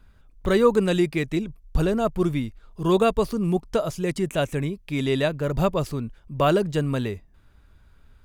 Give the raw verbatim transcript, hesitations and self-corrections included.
प्रयोगनलिकेतील फलनापूर्वी रोगापासून मुक्त असल्याची चाचणी केलेल्या गर्भापासून बालक जन्मले.